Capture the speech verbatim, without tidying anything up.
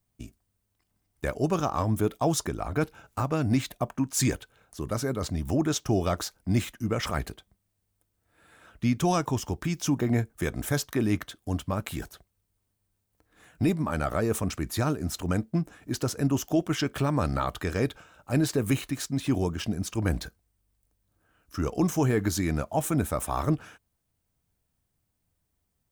Der obere Arm wird ausgelagert, aber nicht abduziert, sodass er das Niveau des Thorax nicht überschreitet. Die Thorakoskopiezugänge werden festgelegt und markiert. Neben einer Reihe von Spezialinstrumenten ist das endoskopische Klammernahtgerät eines der wichtigsten chirurgischen Instrumente. Für unvorhergesehene offene Verfahren